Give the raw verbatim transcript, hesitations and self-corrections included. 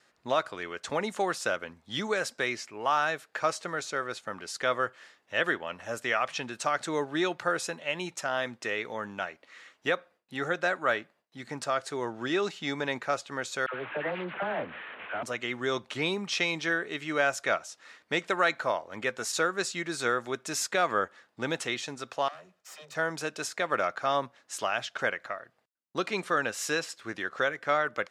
Luckily, with twenty-four seven U S-based live customer service from Discover, everyone has the option to talk to a real person anytime, day or night. Yep, you heard that right. You can talk to a real human in customer service at any time. Sounds like a real game changer if you ask us. Make the right call and get the service you deserve with Discover. Limitations apply. See terms at discover.com slash credit card. Looking for an assist with your credit card but